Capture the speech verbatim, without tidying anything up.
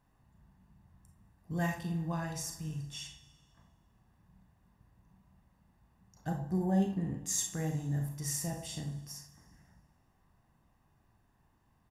lacking wise speech, a blatant spreading of deceptions,